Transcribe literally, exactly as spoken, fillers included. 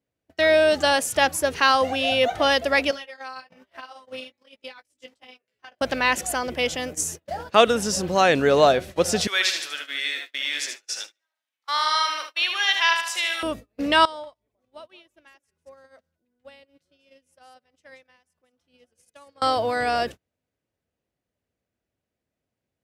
Through the steps of how we put the regulator on, how we bleed the oxygen tank, how to put the masks on the patients. How does this apply in real life? What situations would we be using this in? Um, we would have to know what we use the mask for, when to use a Venturi mask, when to use a stoma or a